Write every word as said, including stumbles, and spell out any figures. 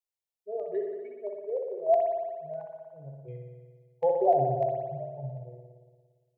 Bueno, de hecho sí creo que lo hace más como que copia la idea, ¿no? Como de